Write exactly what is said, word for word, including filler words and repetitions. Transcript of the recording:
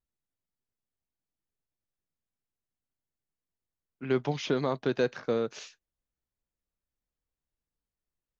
Le bon chemin peut être... euh,